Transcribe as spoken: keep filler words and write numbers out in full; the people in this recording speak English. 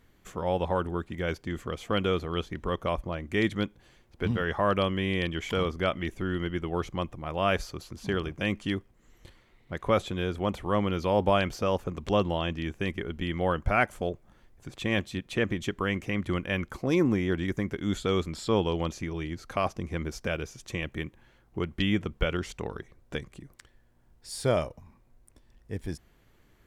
for all the hard work you guys do for us friendos. I recently broke off my engagement. It's been mm. very hard on me, and your show has got me through maybe the worst month of my life, so sincerely thank you. My question is, once Roman is all by himself in the bloodline, do you think it would be more impactful if the champ- championship reign came to an end cleanly, or do you think the Usos and Solo, once he leaves, costing him his status as champion, would be the better story? Thank you. So, if his